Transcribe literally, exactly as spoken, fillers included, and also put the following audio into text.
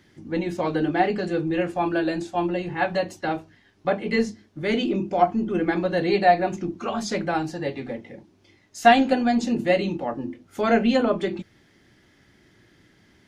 when you solve the numericals, you have mirror formula, lens formula, you have that stuff. But it is very important to remember the ray diagrams to cross-check the answer that you get here. Sign convention, very important. For a real object,